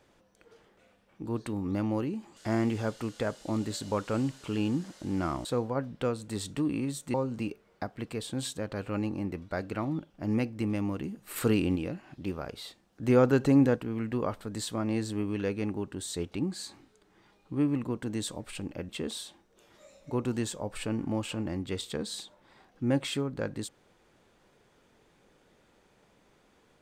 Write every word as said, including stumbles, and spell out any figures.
Go to memory and you have to tap on this button clean now. So what does this do is the, all the applications that are running in the background and make the memory free in your device. The other thing that we will do after this one is we will again go to settings. We will go to this option edges, go to this option motion and gestures. Make sure that this